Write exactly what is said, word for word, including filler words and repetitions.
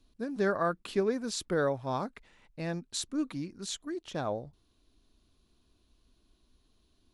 Then there are Killy the sparrowhawk and Spooky the screech owl.